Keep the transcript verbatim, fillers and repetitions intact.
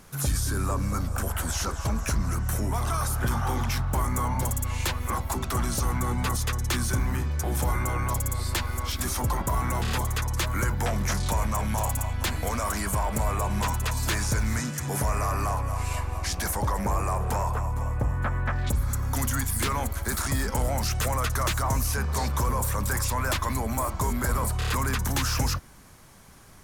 Si c'est la même pour tous, j'attends que tu me le prouves. Les banques du Panama, la coke dans les ananas. Tes ennemis au Valhalla, j'défends comme Alaba. Les banques du Panama, on arrive arme à la main. Tes ennemis au Valhalla, j'défends comme Alaba. Conduite violente, étrier orange, prends la K quarante-sept en call off. L'index en l'air comme Nurmagomedov. Dans les bouchons,